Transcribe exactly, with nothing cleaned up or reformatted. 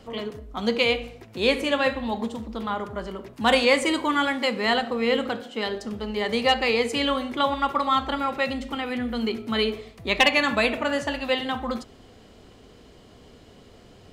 లేదు. అందుకే ఏసీల వైపు మొగ్గు చూపుతున్నారు ప్రజలు. మరి ఏసీలు కొనాలంటే వేలకు వేలు ఖర్చు చేయాల్సి ఉంటుంది. అదీగాక ఏసీలు ఇంట్లో ఉన్నప్పుడు మాత్రమే ఉపయోగించుకునే వీలుంటుంది. మరి ఎక్కడికైనా బయట ప్రదేశాలకు వెళ్ళినప్పుడు